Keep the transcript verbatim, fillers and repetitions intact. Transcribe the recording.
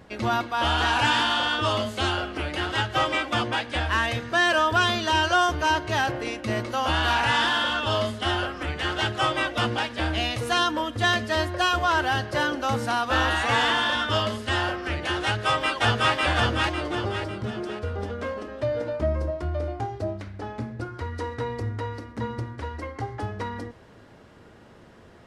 Para gozar no hay nada como guapachar. Ay, pero baila loca que a ti te toca. Para gozar no hay nada como guapachar. Esa muchacha está guarachando sabroso. Para gozar no hay nada como guapachar.